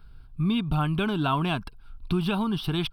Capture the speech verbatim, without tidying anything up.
मी भांडण लावण्यात तुझ्याहून श्रेष्ठ